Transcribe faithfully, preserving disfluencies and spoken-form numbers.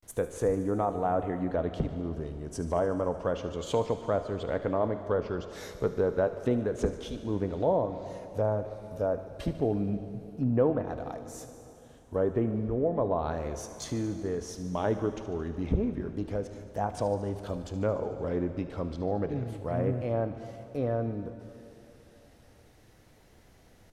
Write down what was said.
that say you're not allowed here, you got to keep moving. It's environmental pressures or social pressures or economic pressures, but the, that thing that says keep moving along, that, that people nomadize, right? They normalize to this migratory behavior because that's all they've come to know, right? It becomes normative, mm-hmm. right? And, and